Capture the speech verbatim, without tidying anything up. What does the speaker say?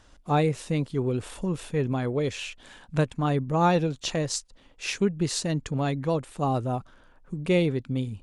I think you will fulfill my wish that my bridal chest should be sent to my godfather, who gave it me.